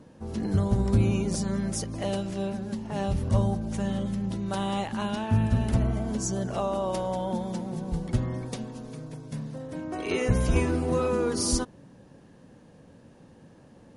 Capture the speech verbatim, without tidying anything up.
No reason to ever have opened my eyes at all. If you were some